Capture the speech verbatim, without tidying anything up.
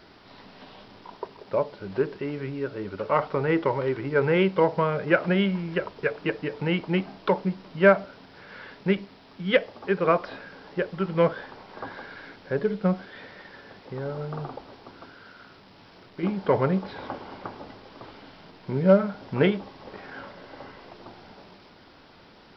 Dat, dit even hier, even daarachter. Nee, toch maar even hier. Nee, toch maar. Ja, nee, ja, ja, ja, ja. Nee, nee, toch niet. Ja. Nee, ja, inderdaad. Ja, doet het nog. Hij doet het nog. Ja. Nee, toch maar niet. Ja, nee.